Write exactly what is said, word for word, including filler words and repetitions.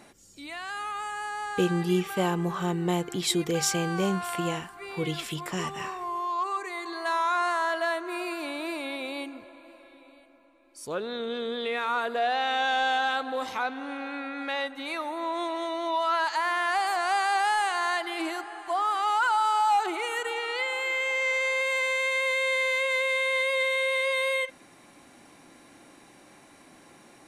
Bendice a Muhammad y su descendencia purificada. صل على محمد وآله الطاهرين.